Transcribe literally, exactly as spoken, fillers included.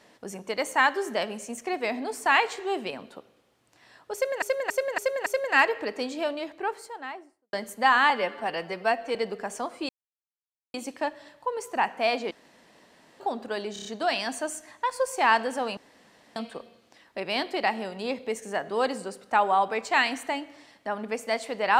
Os interessados devem se inscrever no site do evento. O seminário, seminário, seminário, seminário pretende reunir profissionais e estudantes da área para debater educação física como estratégia de controle de doenças associadas ao evento. O evento irá reunir pesquisadores do Hospital Albert Einstein, da Universidade Federal